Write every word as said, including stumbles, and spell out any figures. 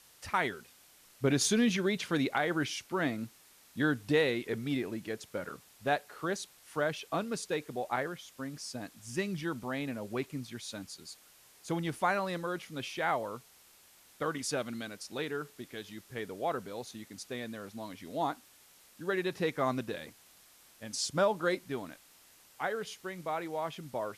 tired. But as soon as you reach for the Irish Spring, your day immediately gets better. That crisp, fresh, unmistakable Irish Spring scent zings your brain and awakens your senses. So when you finally emerge from the shower thirty-seven minutes later, because you pay the water bill so you can stay in there as long as you want, you're ready to take on the day and smell great doing it. Irish Spring Body Wash and Bar